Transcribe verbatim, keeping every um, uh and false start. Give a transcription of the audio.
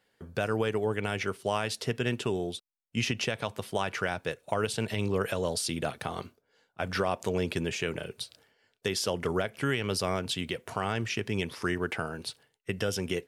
A better way to organize your flies, tippet, and tools, you should check out the Fly Trap at artisan angler L L C dot com. I've dropped the link in the show notes. They sell direct through Amazon, so you get prime shipping and free returns. It doesn't get